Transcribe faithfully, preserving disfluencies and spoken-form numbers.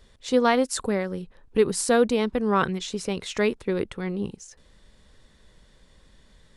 She alighted squarely, but it was so damp and rotten that she sank straight through it to her knees.